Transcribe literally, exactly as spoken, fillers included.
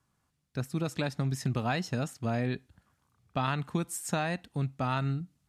dass du das gleich noch ein bisschen bereicherst, weil Bahn Kurzzeit und Bahn